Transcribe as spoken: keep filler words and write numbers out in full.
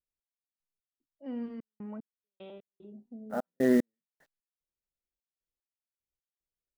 Mm, ok. Mm, Eh,